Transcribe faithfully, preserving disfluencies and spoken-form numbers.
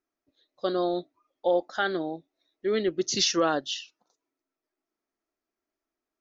Connaught or Connaught during the British Raj.